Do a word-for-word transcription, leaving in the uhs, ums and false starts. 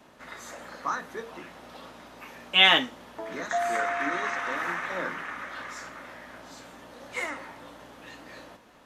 five fifty. N. Yes, there is an N.